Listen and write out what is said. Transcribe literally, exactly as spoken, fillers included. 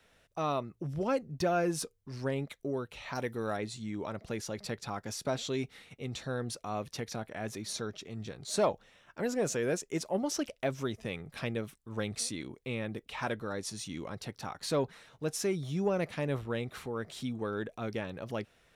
Um, what does rank or categorize you on a place like TikTok, especially in terms of TikTok as a search engine? So I'm just going to say this. It's almost like everything kind of ranks you and categorizes you on TikTok. So let's say you want to kind of rank for a keyword again of like